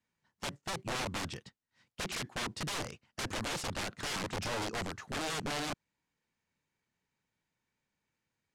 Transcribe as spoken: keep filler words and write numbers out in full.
that fit your budget. Get your quote today at Progressive dot com to join the over twenty-eight million